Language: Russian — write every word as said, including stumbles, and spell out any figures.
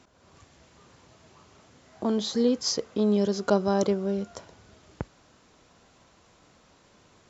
он злится и не разговаривает